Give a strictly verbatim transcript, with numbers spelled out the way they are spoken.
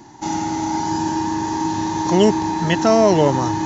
клуб металлолома